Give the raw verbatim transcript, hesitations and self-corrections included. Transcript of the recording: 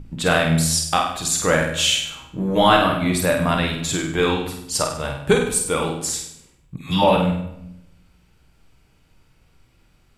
James up to scratch. Why not use that money to build something purpose-built, modern,